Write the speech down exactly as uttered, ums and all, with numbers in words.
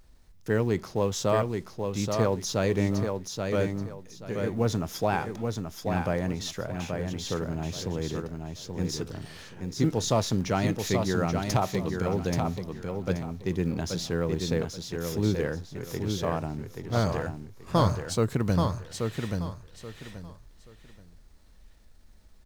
fairly close up, fairly close detailed up, sighting, detailed sighting, but, but it wasn't a flap. It wasn't a flap by any stretch. By any sort of an isolated, sort of an isolated incident. And people saw some giant People figure on top of a building, top of a building, but they didn't necessarily say it flew there. They just saw it on. They just saw it on. Huh. So it could have been. So it could have been. So it could have been.